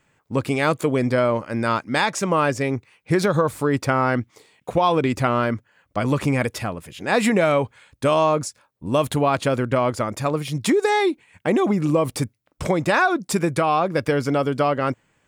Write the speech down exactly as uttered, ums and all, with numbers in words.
looking out the window and not maximizing his or her free time, quality time, by looking at a television. As you know, dogs love to watch other dogs on television. Do they? I know we love to point out to the dog that there's another dog on.